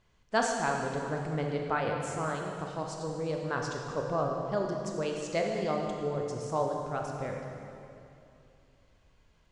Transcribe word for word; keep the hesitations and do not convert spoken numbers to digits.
Thus founded and recommended by its sign, the hostelry of Master Cropole held its way steadily on towards a solid prosperity.